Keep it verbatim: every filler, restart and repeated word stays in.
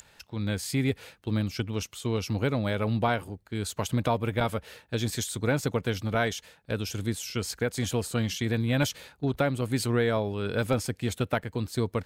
na Síria. Pelo menos duas pessoas morreram. Era um bairro que supostamente albergava agências de segurança, quartéis-generais dos serviços secretos e instalações iranianas. O Times of Israel avança que este ataque aconteceu a partir